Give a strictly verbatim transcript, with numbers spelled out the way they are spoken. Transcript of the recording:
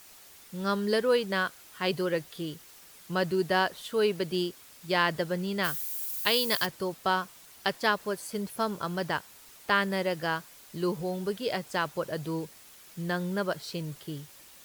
ꯉꯝꯂꯔꯣꯏꯅ ꯍꯥꯏꯗꯣꯔꯛꯈꯤ꯫ ꯃꯗꯨꯗ ꯁꯣꯏꯕꯗꯤ ꯌꯥꯗꯕꯅꯤꯅ ꯑꯩꯅ ꯑꯇꯣꯞꯄ ꯑꯆꯥꯄꯣꯠ ꯁꯤꯟꯐꯝ ꯑꯃꯗ ꯇꯥꯟꯅꯔꯒ ꯂꯨꯍꯣꯡꯕꯒꯤ ꯑꯆꯥꯄꯣꯠ ꯑꯗꯨ ꯅꯪꯅꯕ ꯁꯤꯟꯈꯤ꯫